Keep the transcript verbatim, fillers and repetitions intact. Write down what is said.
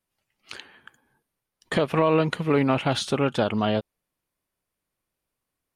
Cyfrol yn cyflwyno rhestr o dermau a